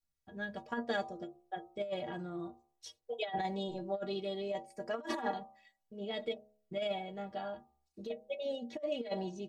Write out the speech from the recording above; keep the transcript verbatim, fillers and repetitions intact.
なんかパターとか使って、あの、ちっこい穴にボール入れるやつとかは苦手で、なんか逆に距離が短